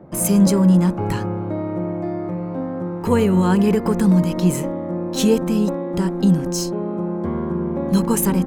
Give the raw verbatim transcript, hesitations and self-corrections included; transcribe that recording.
戦場になった。声を上げることもできず消えていった命。残され